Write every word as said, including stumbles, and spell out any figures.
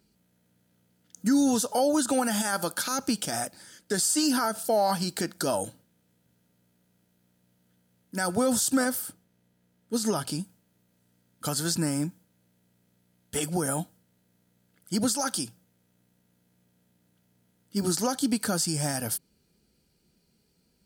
You was always going to have a copycat to see how far he could go. Now, Will Smith was lucky because of his name, Big Will. He was lucky. He was lucky because he had a